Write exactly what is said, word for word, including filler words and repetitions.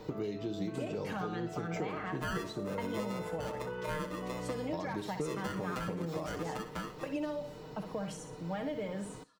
of Ages Evangelical Lutheran Church is based in Arizona. And we'll move forward. So the new draft text has not been released yet. But you know, of course, when it is,